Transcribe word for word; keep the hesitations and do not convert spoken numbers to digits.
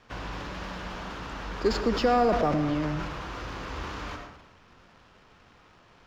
ты скучала по мне